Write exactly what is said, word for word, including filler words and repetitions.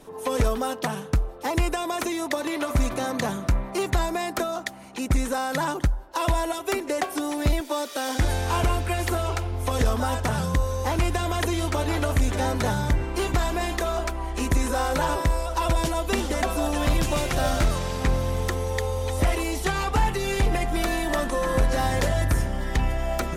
for your matter. Anytime I see you, body no fit calm down. If I meant to, it is allowed. Our loving day too important. I don't crazy so for your matter. Anytime I see you, body no fit calm down. If I meant to, it is allowed. Our loving day too important. Say this your body make me want go direct.